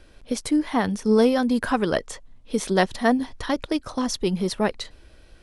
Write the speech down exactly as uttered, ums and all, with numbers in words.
His two hands lay on the coverlet, his left hand tightly clasping his right.